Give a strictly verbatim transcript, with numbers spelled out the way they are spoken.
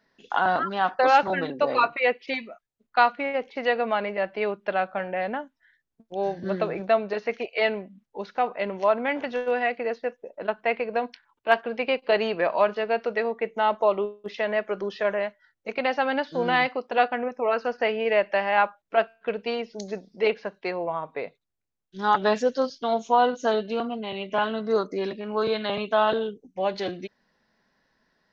आ, हाँ, में आपको स्नो उत्तराखंड मिल तो जाएगी। काफी अच्छी काफी अच्छी जगह मानी जाती है उत्तराखंड, है ना। वो मतलब हम्म। एकदम जैसे कि एन उसका एनवायरमेंट जो है कि जैसे लगता है कि एकदम प्रकृति के करीब है। और जगह तो देखो कितना पॉल्यूशन है, प्रदूषण है। लेकिन ऐसा मैंने सुना हम्म। है कि उत्तराखंड में थोड़ा सा सही रहता है, आप प्रकृति देख सकते हो वहां पे। हाँ, वैसे तो स्नोफॉल सर्दियों में नैनीताल में भी होती है, लेकिन वो ये नैनीताल बहुत जल्दी